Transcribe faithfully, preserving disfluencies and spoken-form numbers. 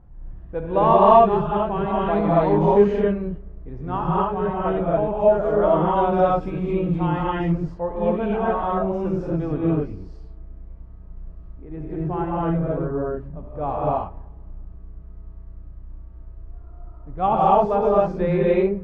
That love is not defined by emotion, it is not defined by the culture around us, changing times, or even our own sensibilities. It is defined by the Word of God. The Gospel lesson today